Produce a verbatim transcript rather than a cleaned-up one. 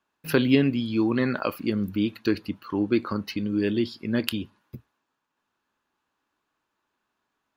verlieren die Ionen auf ihrem Weg durch die Probe kontinuierlich Energie.